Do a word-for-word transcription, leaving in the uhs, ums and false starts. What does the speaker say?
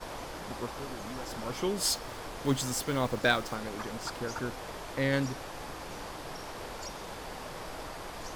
the Recorded U S Marshals, which is a spin-off about Time Agent's character, and